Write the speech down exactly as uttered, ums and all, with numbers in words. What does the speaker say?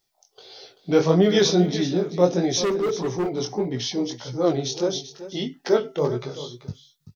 De família senzilla, va tenir sempre profundes conviccions catalanistes i catòliques.